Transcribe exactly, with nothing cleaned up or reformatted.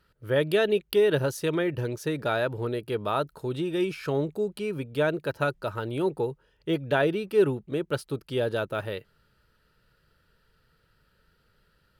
वैज्ञानिक के रहस्यमय ढंग से गायब होने के बाद खोजी गई शोंकू की विज्ञान कथा कहानियों को एक डायरी के रूप में प्रस्तुत किया जाता है।